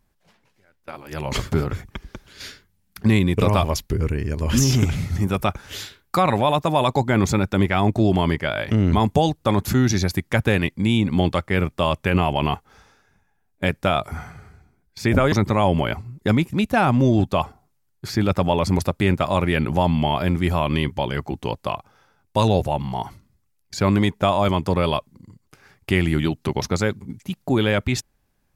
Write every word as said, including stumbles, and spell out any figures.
Täällä on jalossa pyörii. Niin, niin tota, rahvas pyörii jalossa. Niin, niin tota, karvaalla tavalla kokenut sen, että mikä on kuumaa, mikä ei. Mm. Mä oon polttanut fyysisesti käteni niin monta kertaa tenavana, että siitä on jo sen traumoja. Ja mit, mitään muuta sillä tavalla semmoista pientä arjen vammaa en vihaa niin paljon kuin tuota palovammaa. Se on nimittäin aivan todella keljujuttu, koska se tikkuilee ja pistää